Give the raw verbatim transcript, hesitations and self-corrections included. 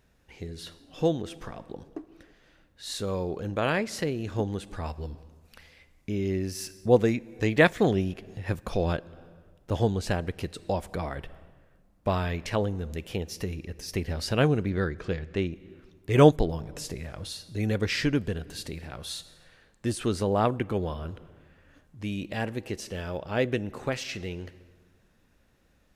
his homeless problem. So, and but I say homeless problem is, well, they, they definitely have caught the homeless advocates off guard by telling them they can't stay at the State House. And I want to be very clear. They they don't belong at the State House. They never should have been at the State House. This was allowed to go on. The advocates now, I've been questioning